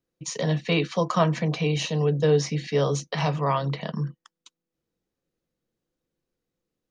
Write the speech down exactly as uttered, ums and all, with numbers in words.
in a fateful confrontation with those he feels have wronged him.